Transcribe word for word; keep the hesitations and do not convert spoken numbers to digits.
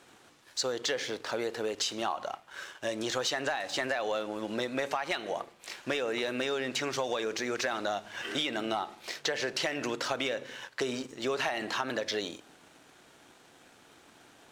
所以这是特别特别奇妙的。呃，你说现在现在我我没没发现过，没有也没有人听说过有只有这样的异能啊。这是天主特别给犹太人他们的旨意。